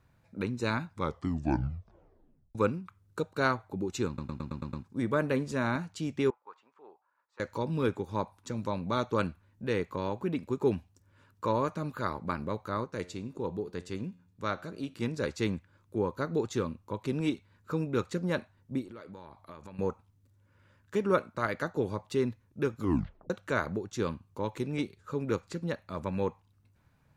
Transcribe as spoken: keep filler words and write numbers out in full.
đánh giá và tư vấn vấn cấp cao của Bộ trưởng. Ủy ban đánh giá chi tiêu của Chính phủ sẽ có mười cuộc họp trong vòng ba tuần để có quyết định cuối cùng. Có tham khảo bản báo cáo tài chính của Bộ Tài chính và các ý kiến giải trình của các bộ trưởng có kiến nghị không được chấp nhận bị loại bỏ ở vòng một. Kết luận tại các cuộc họp trên được gửi tất cả bộ trưởng có kiến nghị không được chấp nhận ở vòng một.